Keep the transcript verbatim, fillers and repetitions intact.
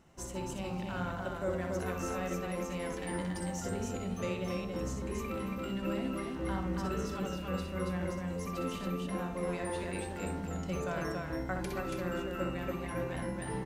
Taking uh, the programs outside of the museum and into the city, invading the city in, in a way. Um, so this is one of the first programs in the institution uh, where we actually, actually can take our architecture programming and